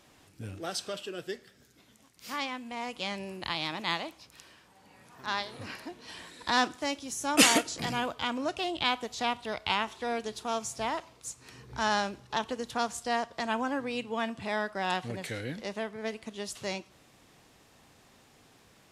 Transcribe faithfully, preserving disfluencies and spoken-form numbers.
Yeah. Last question, I think. Hi, I'm Meg, and I am an addict. I, um, thank you so much. And I, I'm looking at the chapter after the twelve steps, um, after the twelve step, and I want to read one paragraph. And okay. If, if everybody could just think.